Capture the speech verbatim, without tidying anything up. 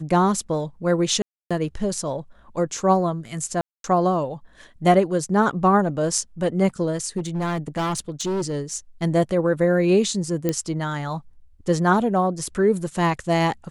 gospel, where we should study epistle, or trollum instead of trollo, that it was not Barnabas but Nicholas who denied the gospel Jesus, and that there were variations of this denial, does not at all disprove the fact that,